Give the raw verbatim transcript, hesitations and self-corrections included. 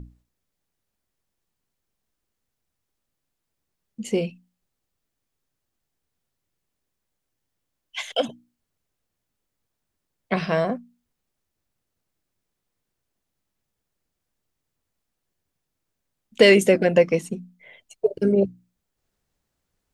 Sí. Ajá. Te diste cuenta que sí. Sí, yo también.